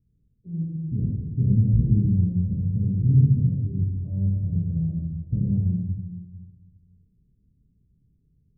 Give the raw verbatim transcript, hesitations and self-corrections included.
Mm. Yeah, yeah, and that's totally normal. But what I didn't get is how pedagogues provide